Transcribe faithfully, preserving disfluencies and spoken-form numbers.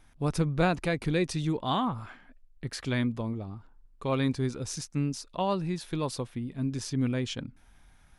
"What a bad calculator you are!" exclaimed Danglars, calling to his assistance all his philosophy and dissimulation.